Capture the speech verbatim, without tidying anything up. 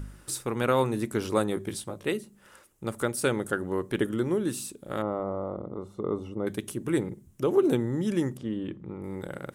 Сформировало мне дикое желание его пересмотреть, но в конце мы как бы переглянулись а, с, с женой, такие, блин, довольно миленький